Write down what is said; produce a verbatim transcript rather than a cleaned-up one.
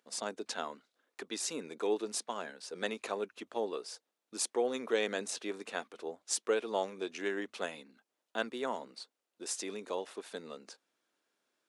Outside the town could be seen the golden spires and many-colored cupolas, the sprawling grey immensity of the capital spread along the dreary plain, and beyond, the steely Gulf of Finland.